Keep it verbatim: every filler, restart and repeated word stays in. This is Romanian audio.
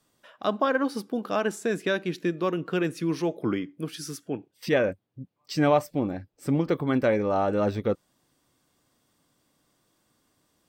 Îmi pare rău să spun că are sens, chiar dacă ești doar în currency-ul jocului. Nu știu ce să spun. Fiare, cineva spune. Sunt multe comentarii de la, de la jucători.